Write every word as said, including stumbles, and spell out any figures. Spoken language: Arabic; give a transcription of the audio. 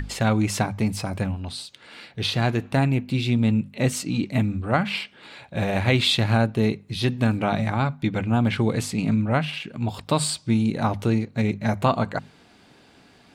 يساوي ساعتين ساعتين ونص. الشهادة الثانية بتيجي من إس إي إم Rush. آه هاي الشهادة جدا رائعة ببرنامج هو إس إي إم Rush، مختص بإعطائك